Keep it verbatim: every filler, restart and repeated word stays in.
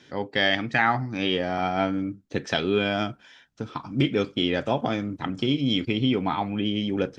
Ok, không sao thì ờ, thực sự uh, tôi họ biết được gì là tốt thôi, thậm chí nhiều khi ví dụ mà ông đi du lịch